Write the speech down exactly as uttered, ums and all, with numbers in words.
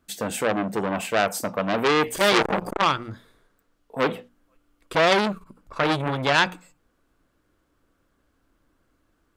Isten, soha nem tudom a srácnak a nevét. Kei-Hok-Wan. Hogy? Kei, ha így mondják.